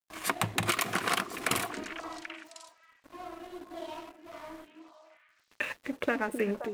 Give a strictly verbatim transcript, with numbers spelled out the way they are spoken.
Clara singt.